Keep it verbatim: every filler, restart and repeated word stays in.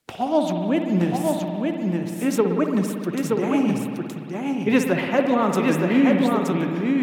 Paul's witness, Paul's witness is a witness for today. Is a witness for today. It is the headlines of, it is the, the news, headlines of the news.